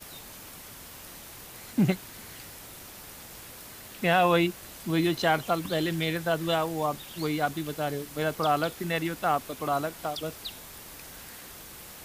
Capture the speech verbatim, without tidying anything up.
यहाँ वही वही जो चार साल पहले मेरे साथ हुआ वो आप वही आप ही बता रहे हो। मेरा थोड़ा अलग सिनेरियो था, आपका थोड़ा अलग था बस।